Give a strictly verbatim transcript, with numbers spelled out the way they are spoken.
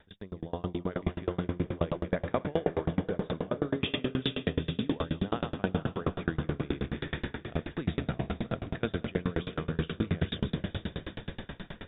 this thing along, you might be feeling like that couple, or you've got some other issues, and you are not on the breakthrough you need, uh, please call us. Uh, because of generous donors, we have some